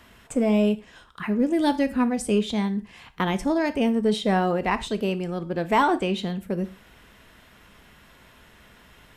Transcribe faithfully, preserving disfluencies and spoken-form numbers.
today. I really loved their conversation, and I told her at the end of the show, it actually gave me a little bit of validation for the